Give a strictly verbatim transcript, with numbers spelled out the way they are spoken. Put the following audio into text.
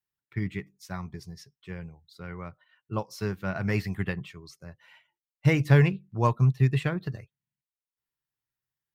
Puget Sound Business Journal. So uh, lots of uh, amazing credentials there. Hey, Tony, welcome to the show today.